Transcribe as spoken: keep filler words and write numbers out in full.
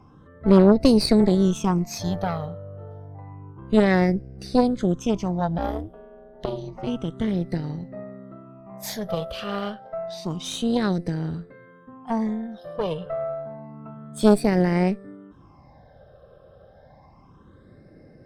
如弟兄的意向祈祷，愿天主借着我们卑微的代祷，赐给他所需要的恩惠。接下来